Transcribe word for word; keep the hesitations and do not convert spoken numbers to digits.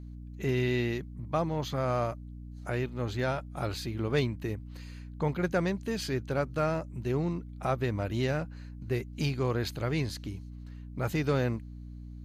Eh, vamos a, a irnos ya al siglo veinte. Concretamente se trata de un Ave María de Igor Stravinsky, nacido en